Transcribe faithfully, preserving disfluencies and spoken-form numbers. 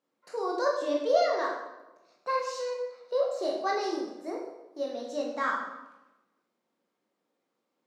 土都绝变了，但是连铁罐的椅子也没见到。